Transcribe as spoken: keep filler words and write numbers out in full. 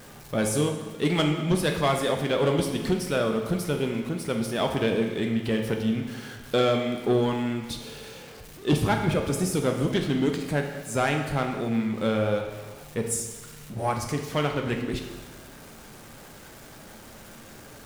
Weißt du? Irgendwann muss ja quasi auch wieder, oder müssen die Künstler oder Künstlerinnen und Künstler müssen ja auch wieder irgendwie Geld verdienen. Ähm, und ich frage mich, ob das nicht sogar wirklich eine Möglichkeit sein kann, um äh, jetzt, boah, das klingt voll nach einer Blick, ich